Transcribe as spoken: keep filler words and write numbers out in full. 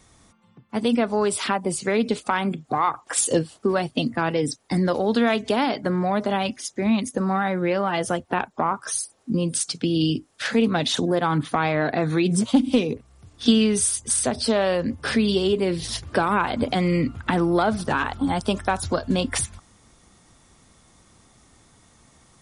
I think I've always had this very defined box of who I think God is. And the older I get, the more that I experience, the more I realize like that box needs to be pretty much lit on fire every day. He's such a creative God, and I love that. And I think that's what makes